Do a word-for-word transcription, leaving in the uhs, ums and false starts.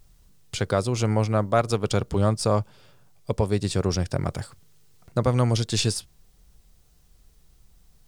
przekazu, że można bardzo wyczerpująco opowiedzieć o różnych tematach. Na pewno możecie się